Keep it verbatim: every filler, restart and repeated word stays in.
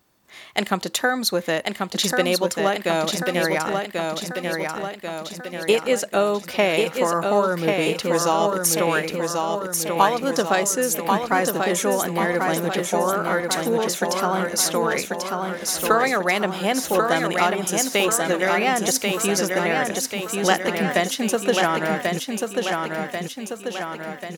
and come to terms with it, and come to she's been able to let go, she's been able to let go, she's been able to let go. It is okay for a horror movie to resolve its story, to resolve its story. All of the devices that comprise the visual and narrative language of horror are tools for telling a story. Throwing a random handful of them in the audience's face at the very end just confuses the narrative. Let the conventions of the genre, conventions of the genre, conventions of the genre.